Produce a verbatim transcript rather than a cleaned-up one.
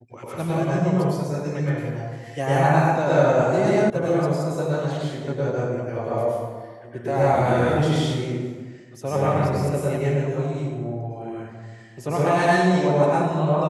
وأفلام أفلام ومسلسلات دي مكفّينا، يعني أنا حتى حاليًا متابع المسلسل ده أشغال شقة ده من الإيقاف بتاع نور الشريف، بصراحة بصراحة مسلسل مسلسل جامد جامد أوي، و بصراحة يعني هو لحد النهارده